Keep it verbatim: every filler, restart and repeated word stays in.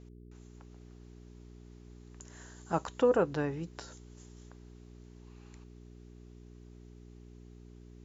а кто родовид